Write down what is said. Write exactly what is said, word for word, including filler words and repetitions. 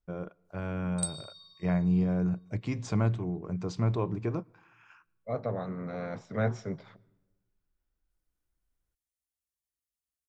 آه يعني آه، أكيد سمعته، أنت سمعته قبل كده؟ اه طبعا، آه، سمعت سنت.